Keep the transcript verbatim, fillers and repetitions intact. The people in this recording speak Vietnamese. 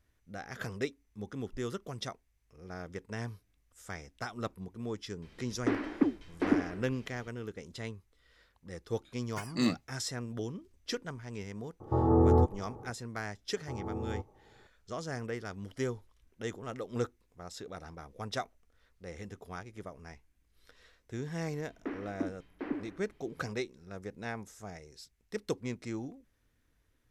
đã khẳng định một cái mục tiêu rất quan trọng là Việt Nam phải tạo lập một cái môi trường kinh doanh và nâng cao cái năng lực cạnh tranh để thuộc cái nhóm ừ. A S E A N bốn trước năm hai nghìn không trăm hai mươi mốt và thuộc nhóm A S E A N ba trước hai nghìn không trăm ba mươi. Rõ ràng đây là mục tiêu, đây cũng là động lực và sự đảm bảo quan trọng để hiện thực hóa cái kỳ vọng này. Thứ hai nữa là nghị quyết cũng khẳng định là Việt Nam phải tiếp tục nghiên cứu